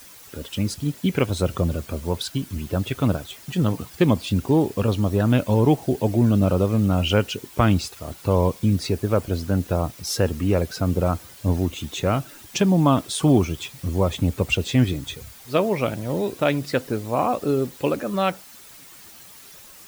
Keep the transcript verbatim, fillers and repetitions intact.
Perczyński i profesor Konrad Pawłowski. Witam Cię, Konradzie. Dzień dobry. W tym odcinku rozmawiamy o Ruchu Ogólnonarodowym na Rzecz Państwa. To inicjatywa prezydenta Serbii Aleksandra Vučića. Czemu ma służyć właśnie to przedsięwzięcie? W założeniu ta inicjatywa polega na